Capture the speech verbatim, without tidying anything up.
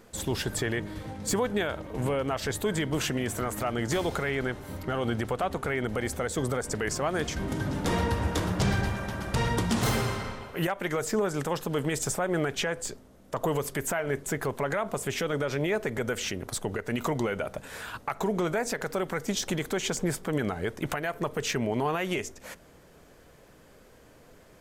Слушатели, сегодня в нашей студии бывший министр иностранных дел Украины, народный депутат Украины Борис Тарасюк. Здравствуйте, Борис Иванович. Я пригласил вас для того, чтобы вместе с вами начать такой вот специальный цикл программ, посвященных даже не этой годовщине, поскольку это не круглая дата, а круглой дате, о которой практически никто сейчас не вспоминает. И понятно почему, но она есть.